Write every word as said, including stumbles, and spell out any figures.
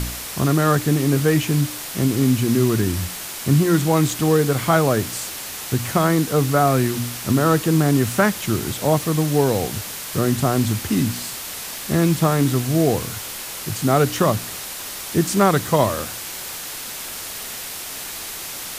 on American innovation and ingenuity. And here's one story that highlights the kind of value American manufacturers offer the world during times of peace and times of war. It's not a truck. It's not a car.